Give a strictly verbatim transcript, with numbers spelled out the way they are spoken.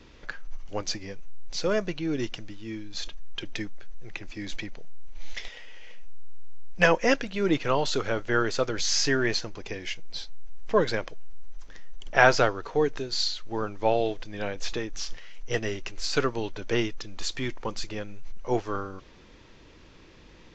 once again. So ambiguity can be used to dupe and confuse people. Now, ambiguity can also have various other serious implications. For example, as I record this, we're involved in the United States in a considerable debate and dispute once again over